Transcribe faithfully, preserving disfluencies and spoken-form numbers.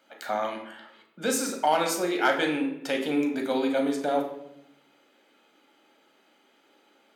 I calm. This is honestly, I've been taking the Goli gummies now